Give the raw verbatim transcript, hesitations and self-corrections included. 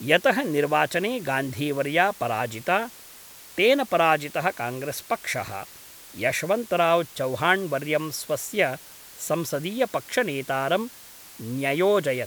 यतः निर्वाचने गान्धीवर्या पराजिता, तेन पराजितः काङ्ग्रेस्पक्षः यशवन्तराव् चव्हाण्वर्यं स्वस्य संसदीयपक्षनेतारं न्ययोजयत्।